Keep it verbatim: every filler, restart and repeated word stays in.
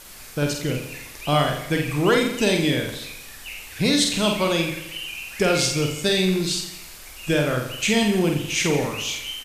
That's good. All right. The great thing is, his company does the things that are genuine chores.